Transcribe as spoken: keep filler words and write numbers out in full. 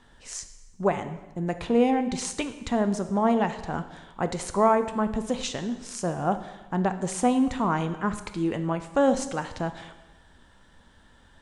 when, in the clear and distinct terms of my letter, I described my position, sir, and at the same time asked you in my first letter